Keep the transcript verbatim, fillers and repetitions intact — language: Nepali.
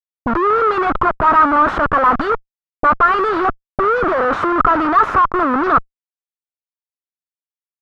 दुई मिनेटको परामर्शका लागि तपाईले यति धेरै शुल्क लिन सक्नुहुन्न।